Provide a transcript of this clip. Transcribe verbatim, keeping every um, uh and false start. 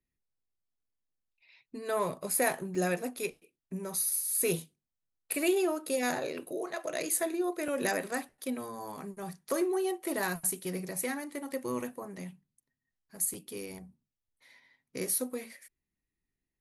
No, o sea, la verdad que no sé. Creo que alguna por ahí salió, pero la verdad es que no, no estoy muy enterada, así que desgraciadamente no te puedo responder. Así que eso pues,